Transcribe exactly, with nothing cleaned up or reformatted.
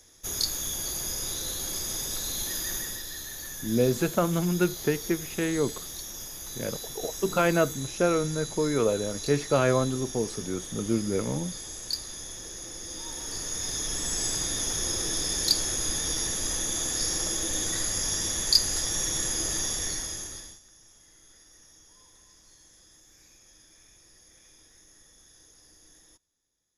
Lezzet anlamında pek de bir şey yok. Yani otu kaynatmışlar önüne koyuyorlar yani. Keşke hayvancılık olsa diyorsun. Özür dilerim ama.